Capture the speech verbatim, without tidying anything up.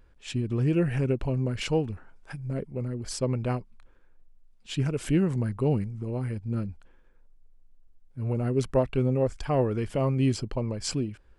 She had laid her head upon my shoulder that night when I was summoned out. She had a fear of my going, though I had none. And when I was brought to the North Tower, they found these upon my sleeve.